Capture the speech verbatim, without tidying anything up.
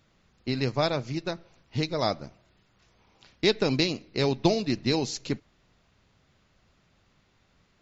e levar a vida regalada. E também é o dom de Deus que